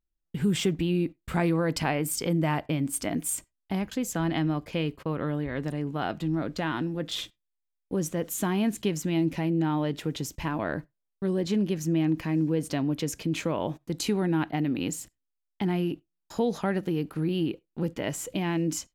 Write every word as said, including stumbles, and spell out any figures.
who should be prioritized in that instance. I actually saw an M L K quote earlier that I loved and wrote down, which was that science gives mankind knowledge, which is power. Religion gives mankind wisdom, which is control. The two are not enemies. And I wholeheartedly agree with this. And